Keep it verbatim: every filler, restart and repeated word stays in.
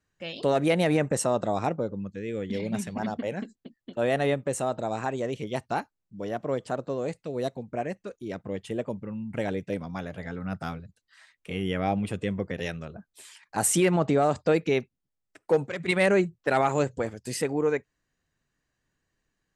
Ok. Todavía ni había empezado a trabajar, porque como te digo, llevo una semana apenas. Todavía no había empezado a trabajar y ya dije, ya está, voy a aprovechar todo esto, voy a comprar esto. Y aproveché y le compré un regalito a mi mamá, le regalé una tablet, que llevaba mucho tiempo queriéndola. Así de motivado estoy que compré primero y trabajo después. Estoy seguro de